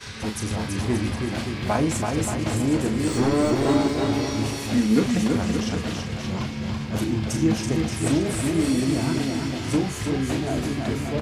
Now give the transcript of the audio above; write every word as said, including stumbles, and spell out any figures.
sozusagen will, weiß, weiß, jedem so viel Möglichkeiten geschaffen. Also in dir steckt so viel mehr, so viel mehr, als du dir